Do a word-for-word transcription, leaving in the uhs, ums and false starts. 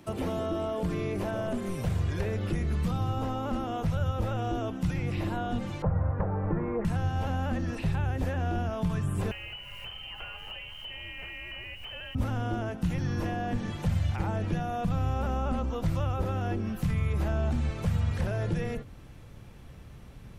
أطاويها لك قباض ربي حط فيها الحلا والزمان ما كل العذارى ظفرا فيها خذت